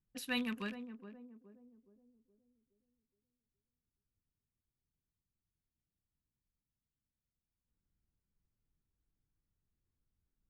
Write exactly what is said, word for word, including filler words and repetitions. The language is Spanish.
Sueño, pues. Sueño, pues. Sueño, pues.